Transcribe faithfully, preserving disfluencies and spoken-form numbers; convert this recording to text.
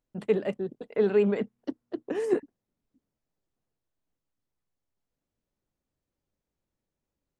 del el, el rímel.